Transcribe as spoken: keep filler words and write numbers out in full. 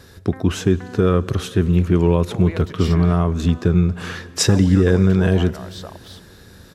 pokusit prostě v nich vyvolat smutek, to znamená vzít ten celý den, ne, že